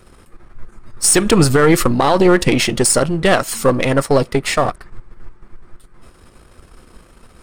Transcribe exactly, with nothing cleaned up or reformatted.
Symptoms vary from mild irritation to sudden death from anaphylactic shock.